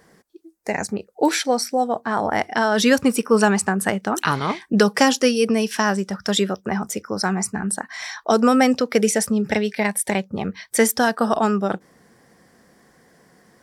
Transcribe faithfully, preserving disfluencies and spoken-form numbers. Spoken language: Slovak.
teraz mi ušlo slovo, ale uh, životný cyklus zamestnanca je to. Áno. Do každej jednej fázy tohto životného cyklu zamestnanca. Od momentu, kedy sa s ním prvýkrát stretnem, cez to, ako ho onboard